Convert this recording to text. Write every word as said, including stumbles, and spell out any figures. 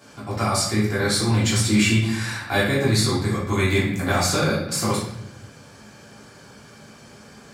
otázky, které jsou nejčastější. A jaké tedy jsou ty odpovědi? Dá se starost